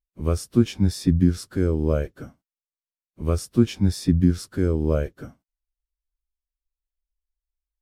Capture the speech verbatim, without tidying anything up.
Восточно-сибирская лайка. Восточно-сибирская лайка.